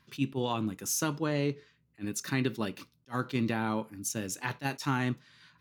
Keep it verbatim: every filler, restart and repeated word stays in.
people on like a subway, and it's kind of like darkened out and says, at that time,